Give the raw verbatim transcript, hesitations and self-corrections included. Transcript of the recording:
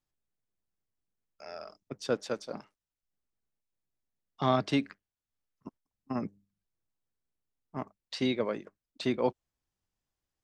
अच्छा अच्छा अच्छा। हाँ ठीक। हाँ हाँ ठीक है भाई। ठीक, ओके।